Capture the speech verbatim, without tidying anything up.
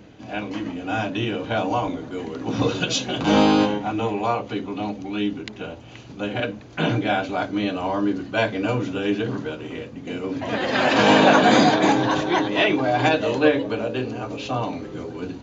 That'll give you an idea of how long ago it was. I know a lot of people don't believe it. Uh, they had guys like me in the Army, but back in those days, everybody had to go. Excuse me. Anyway, I had the lick, but I didn't have a song to go with it.